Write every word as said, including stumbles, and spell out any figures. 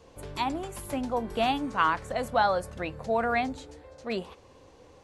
Any single gang box, as well as three quarter inch, three